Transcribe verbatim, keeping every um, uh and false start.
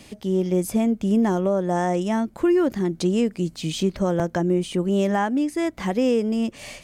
ki lezen di na lo la yang kuryo thang jiyu ki jushi thola kamyo shugin la mixe thare ni